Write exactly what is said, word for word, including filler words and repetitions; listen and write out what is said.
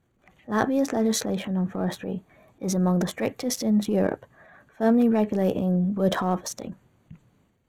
Latvia's legislation on forestry is among the strictest in Europe, firmly regulating wood harvesting.